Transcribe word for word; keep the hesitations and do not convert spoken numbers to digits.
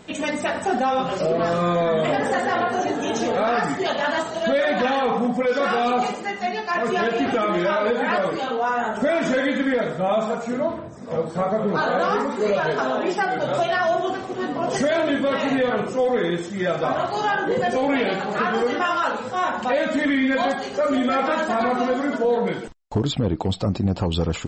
Menția gaua. Să seama că se zice, Austria, dar asta... Păi, da, cum freda, da. Păi, ce gândire, da, asta ce rog? საქართველოს ჩვენ მიბაჭია რომ სწორი ესია და სწორია ერთი რინეტი და მიმართა სამართლებრივ ფორმებს. გორის მერი კონსტანტინე თავზარაშვილი